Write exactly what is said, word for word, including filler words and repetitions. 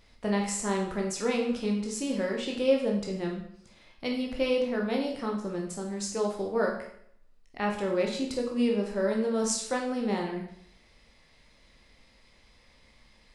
The next time Prince Ring came to see her, she gave them to him, and he paid her many compliments on her skillful work, after which he took leave of her in the most friendly manner.